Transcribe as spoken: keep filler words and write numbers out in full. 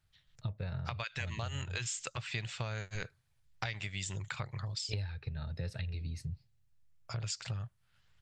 Aber, Aber der äh, Mann ist auf jeden Fall eingewiesen im Krankenhaus. Ja, genau, der ist eingewiesen. Alles klar.